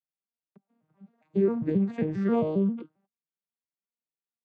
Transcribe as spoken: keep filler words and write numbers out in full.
You've been controlled.